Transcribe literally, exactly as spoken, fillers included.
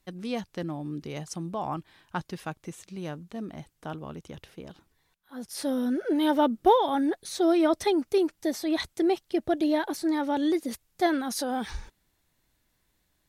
medveten om det som barn, att du faktiskt levde med ett allvarligt hjärtfel? Alltså när jag var barn så jag tänkte inte så jättemycket på det, alltså när jag var liten, alltså